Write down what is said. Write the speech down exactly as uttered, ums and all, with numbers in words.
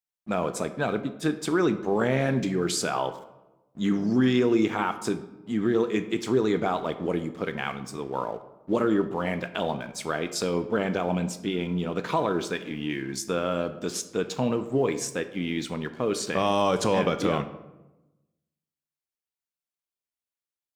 No, it's like, no, to be to to really brand yourself, you really have to you really it, it's really about like what are you putting out into the world? What are your brand elements, right? So brand elements being, you know, the colors that you use, the the s- the tone of voice that you use when you're posting. Oh, it's all And about you know, tone.